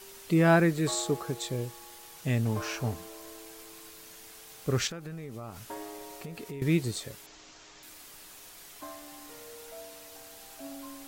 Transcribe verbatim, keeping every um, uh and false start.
ત્યારે જે સુખ છે એનું શું? પૃષદની વાત કંઈક એવી જ છે.